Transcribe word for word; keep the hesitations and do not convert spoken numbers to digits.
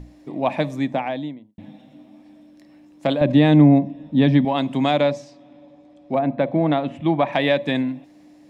وحفظ تعاليمه. فالأديان يجب أن تمارس وأن تكون أسلوب حياة